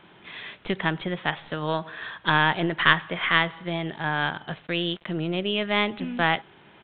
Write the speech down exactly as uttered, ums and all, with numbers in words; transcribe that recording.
to come to the festival. Uh, in the past, it has been a, a free community event, mm-hmm. but